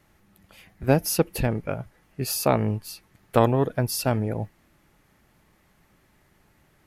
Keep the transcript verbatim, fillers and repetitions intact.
That September, his sons, Donald and Samuel.